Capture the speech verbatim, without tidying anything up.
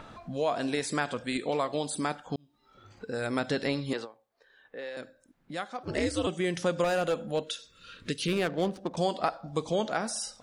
hvor en læs mat at vi alla runt mat kom med det eng hier so Jakob und Esau dat wir in zwei Brüder wat de King grund bekannt bekannt as